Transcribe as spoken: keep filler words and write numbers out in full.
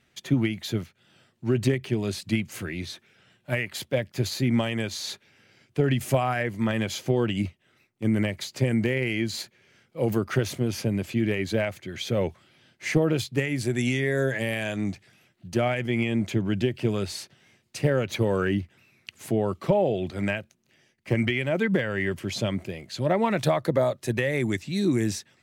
two weeks of ridiculous deep freeze. I expect to see minus thirty-five, minus forty in the next ten days over Christmas and the few days after. So shortest days of the year and diving into ridiculous territory for cold, and that can be another barrier for some things. So what I want to talk about today with you is